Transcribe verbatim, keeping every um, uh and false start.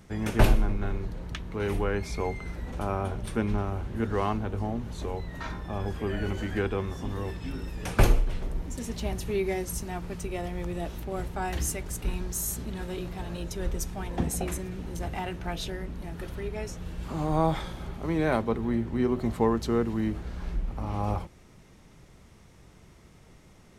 again and then play away. So uh, it's been a good run at home. So uh, hopefully we're going to be good on, on the road. This is a chance for you guys to now put together maybe that four, five, six games, you know, that you kind of need to at this point in the season. Is that added pressure, you know, good for you guys? Uh, I mean, yeah, but we we are looking forward to it. We. Uh,